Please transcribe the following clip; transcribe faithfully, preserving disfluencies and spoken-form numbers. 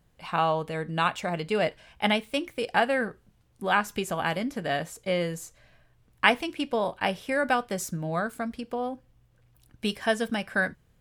how they're not sure how to do it. And I think the other last piece I'll add into this is I think people, I hear about this more from people because of my current